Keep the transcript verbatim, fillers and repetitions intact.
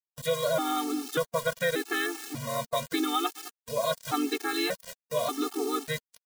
जो जो पकड़ते रहते हैं पंपिंग वाला, वो आज हम दिखा लिए। तो आप लोग को वो देख